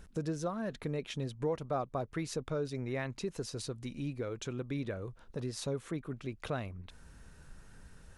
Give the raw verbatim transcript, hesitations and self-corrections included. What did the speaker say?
The desired connection is brought about by presupposing the antithesis of the ego to libido that is so frequently claimed.